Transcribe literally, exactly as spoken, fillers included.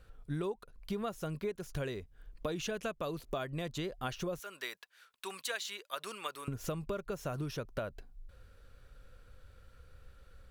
लोक किंवा संकेतस्थळे पैशाचा पाऊस पाडण्याचे आश्वासन देत तुमच्याशी अधूनमधून संपर्क साधू शकतात.